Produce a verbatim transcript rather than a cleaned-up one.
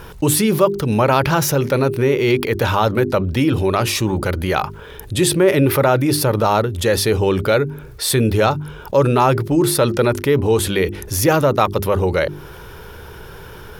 اسی وقت مراٹھا سلطنت نے ایک اتحاد میں تبدیل ہونا شروع کر دیا جس میں انفرادی سردار جیسے ہولکر، سندھیا اور ناگپور سلطنت کے بھوسلے زیادہ طاقتور ہو گئے۔